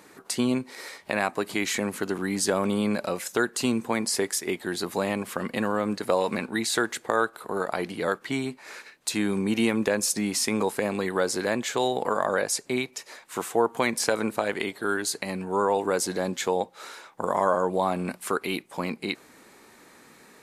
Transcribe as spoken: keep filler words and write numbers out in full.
An application for the rezoning of thirteen point six acres of land from Interim Development Research Park, or I D R P, to medium-density single-family residential, or R S eight, for four point seven five acres, and rural residential, or R R one, for eight point eight.